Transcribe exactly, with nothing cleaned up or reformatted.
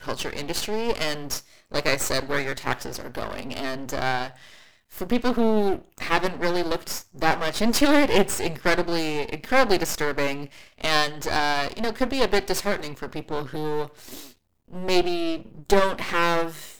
culture industry, and like I said, where your taxes are going. And uh, for people who haven't really looked that much into it, it's incredibly, incredibly disturbing, and uh, you know, could be a bit disheartening for people who maybe don't have